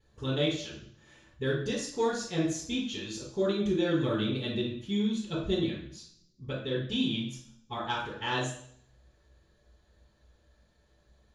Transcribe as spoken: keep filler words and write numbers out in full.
Inclination. Their discourse and speeches according to their learning and infused opinions, but their deeds are after as